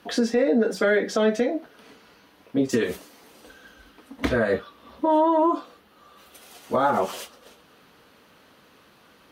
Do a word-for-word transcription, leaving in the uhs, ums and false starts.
boxes here, and that's very exciting. Me too. Okay. Oh, wow.